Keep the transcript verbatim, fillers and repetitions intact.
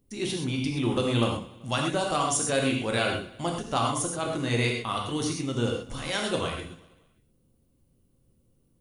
Association മീറ്റിംഗിലുടനീളം വനിതാ താമസക്കാരിൽ ഒരാൾ മറ്റ് താമസക്കാർക്ക് നേരെ ആക്രോശിക്കുന്നത് ഭയാനകമായിരുന്നു.